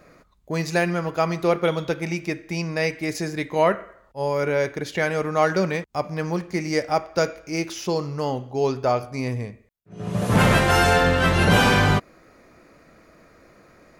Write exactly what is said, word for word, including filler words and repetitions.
Queensland में मकामी तौर पर मुंतकिली के तीन नए केसेस रिकॉर्ड और क्रिस्टियानो रोनाल्डो ने अपने मुल्क के लिए अब तक एक सौ नौ गोल दाग दिए हैं।